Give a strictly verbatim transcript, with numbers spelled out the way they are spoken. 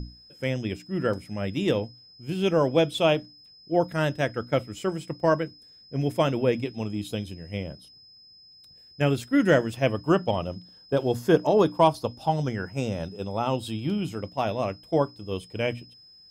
a family of screwdrivers from Ideal, visit our website or contact our customer service department, and we'll find a way to get one of these things in your hands. Now, the screwdrivers have a grip on them that will fit all the way across the palm of your hand and allows the user to apply a lot of torque to those connections.